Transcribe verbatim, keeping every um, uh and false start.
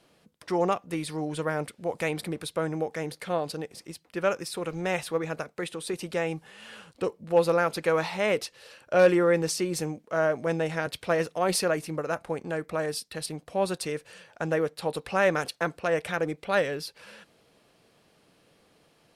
drawn up these rules around what games can be postponed and what games can't, and it's, it's developed this sort of mess where we had that Bristol City game that was allowed to go ahead earlier in the season uh, when they had players isolating, but at that point no players testing positive, and they were told to play a match and play academy players.